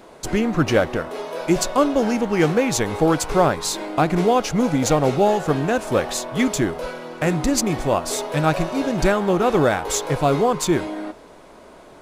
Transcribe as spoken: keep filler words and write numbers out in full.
Beam projector. It's unbelievably amazing for its price. I can watch movies on a wall from Netflix, YouTube, and Disney Plus, and I can even download other apps if I want to.